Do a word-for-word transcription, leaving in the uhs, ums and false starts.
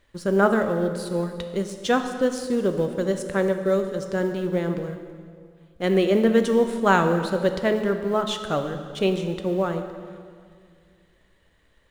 There's another old sort is just as suitable for this kind of growth as Dundee Rambler, and the individual flowers of a tender blush color, changing to white.